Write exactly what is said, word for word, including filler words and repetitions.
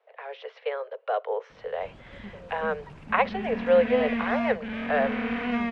I was just feeling the bubbles today. Um, I actually think it's really good. I am... Um,